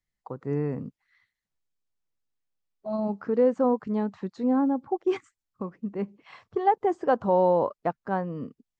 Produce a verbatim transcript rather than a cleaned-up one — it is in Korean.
거든. 어 그래서 그냥 둘 중에 하나 포기했어. 근데 필라테스가 더 약간